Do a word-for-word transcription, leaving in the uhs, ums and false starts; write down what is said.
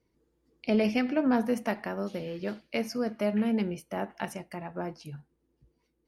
El ejemplo más destacado de ello es su eterna enemistad hacia Caravaggio.